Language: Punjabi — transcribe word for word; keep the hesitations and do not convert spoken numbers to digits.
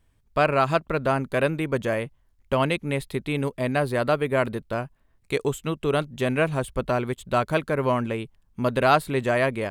ਪਰ ਰਾਹਤ ਪ੍ਰਦਾਨ ਕਰਨ ਦੀ ਬਜਾਏ, ਟੌਨਿਕ ਨੇ ਸਥਿਤੀ ਨੂੰ ਇੰਨਾ ਜ਼ਿਆਦਾ ਵਿਗਾੜ ਦਿੱਤਾ ਕਿ ਉਸ ਨੂੰ ਤੁਰੰਤ ਜਨਰਲ ਹਸਪਤਾਲ ਵਿੱਚ ਦਾਖਲ ਕਰਵਾਉਣ ਲਈ ਮਦਰਾਸ ਲਿਜਾਇਆ ਗਿਆ।